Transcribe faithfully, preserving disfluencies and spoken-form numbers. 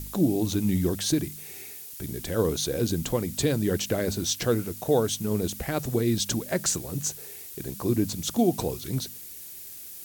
schools in New York City. Pignataro says in twenty ten the Archdiocese charted a course known as Pathways to Excellence. It included some school closings.